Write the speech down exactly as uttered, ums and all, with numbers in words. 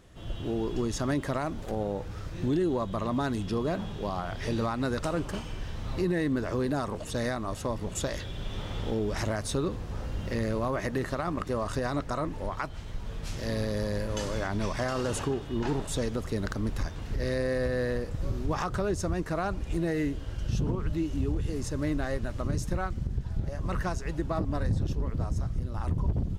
way samayn karaan oo wali waa barlamaan ay joogaan waa xildhibaanada qaranka inay madaxweynaha ruqseeyaan oo soo ruqsay oo wax raadsado ee waa wax dhig karaan markii waa khiyaano qaran oo cad ee oo yaani waxyaalo la isku lagu ruqsay dadkeena ka mid tahay ee waxa kale ay samayn karaan inay shuruucdii iyo wixii ay sameynayeen dhameystiraan markaas cidi baad marayso shuruucdaas in la arko